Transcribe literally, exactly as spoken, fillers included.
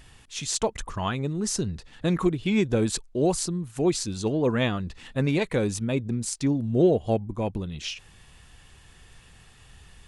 She stopped crying and listened, and could hear those awesome voices all around, and the echoes made them still more hobgoblinish.